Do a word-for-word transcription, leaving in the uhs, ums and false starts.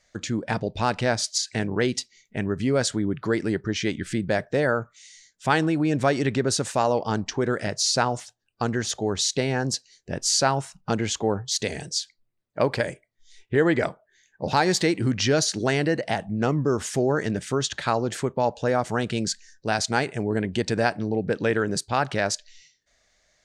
to Apple Podcasts and rate and review us. We would greatly appreciate your feedback there. Finally, we invite you to give us a follow on Twitter at South underscore stands. That's South underscore stands. Okay, here we go. Ohio State, who just landed at number four in the first college football playoff rankings last night, and we're going to get to that in a little bit later in this podcast.